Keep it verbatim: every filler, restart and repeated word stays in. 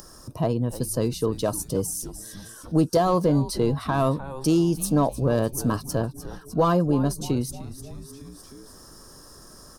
campaigner for social justice. We delve into how deeds, not words, matter, why we must choose